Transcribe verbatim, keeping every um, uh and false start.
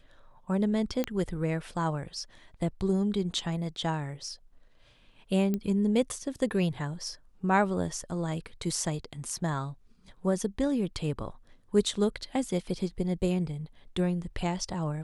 ornamented with rare flowers that bloomed in china jars. And in the midst of the greenhouse, marvelous alike to sight and smell, was a billiard table, which looked as if it had been abandoned during the past hour